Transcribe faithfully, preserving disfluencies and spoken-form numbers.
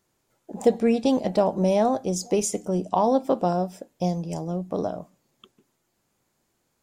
The breeding adult male is basically olive above and yellow below.